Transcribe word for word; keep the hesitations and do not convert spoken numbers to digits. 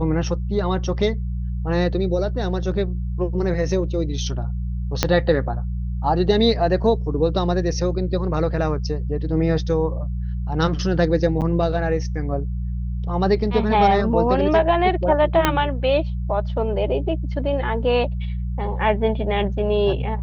মানে সত্যি আমার চোখে, মানে তুমি বলাতে আমার চোখে পুরো মানে ভেসে উঠছে ওই দৃশ্যটা। তো সেটা একটা ব্যাপার। আর যদি আমি আহ, দেখো, ফুটবল তো আমাদের দেশেও কিন্তু এখন ভালো খেলা হচ্ছে, যেহেতু তুমি হয়তো আহ, নাম শুনে থাকবে যে মোহনবাগান আর ইস্ট বেঙ্গল। তো আমাদের কিন্তু এখানে হ্যাঁ, মানে বলতে গেলে যে খুব মোহনবাগানের বড় খেলাটা আমার tournament। বেশ পছন্দের। এই যে কিছুদিন আগে আহ, আর্জেন্টিনার যিনি